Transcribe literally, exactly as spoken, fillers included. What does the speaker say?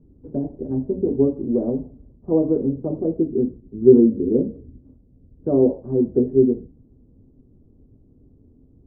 effect, and I think it worked well. However, in some places it really didn't. So I basically just